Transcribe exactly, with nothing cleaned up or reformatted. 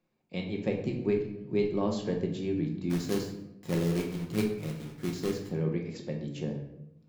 An effective weight, weight loss strategy reduces calorie intake and increases caloric expenditure.